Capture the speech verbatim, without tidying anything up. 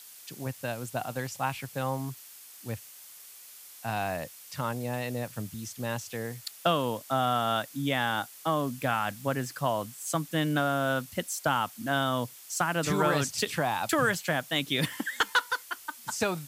with the, it was the other slasher film with uh, Tanya in it from Beastmaster. Oh, uh, yeah. Oh, God. What is it called? Something, uh, Pit Stop. No. Side of the Tourist road. Tourist Trap. Tourist Trap. Thank you. So